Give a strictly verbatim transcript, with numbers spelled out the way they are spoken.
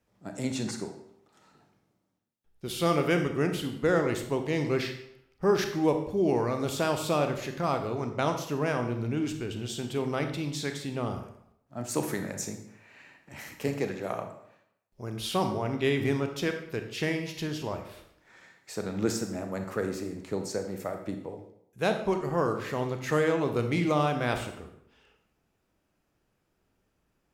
uh, ancient school. The son of immigrants who barely spoke English, Hirsch grew up poor on the south side of Chicago and bounced around in the news business until nineteen sixty-nine. I'm still freelancing. Can't get a job. When someone gave him a tip that changed his life. He said an enlisted man went crazy and killed seventy-five people. That put Hirsch on the trail of the My Lai massacre.